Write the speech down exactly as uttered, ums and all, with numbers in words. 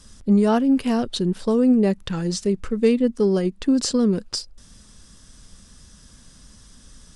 In yachting caps and flowing neckties, they pervaded the lake to its limits.